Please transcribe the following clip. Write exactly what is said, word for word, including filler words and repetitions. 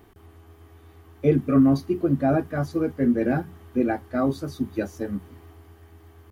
El pronóstico en cada caso dependerá de la causa subyacente.